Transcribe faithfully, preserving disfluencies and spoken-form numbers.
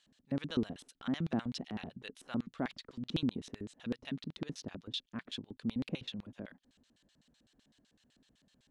Nevertheless, I am bound to add that some practical geniuses have attempted to establish actual communication with her.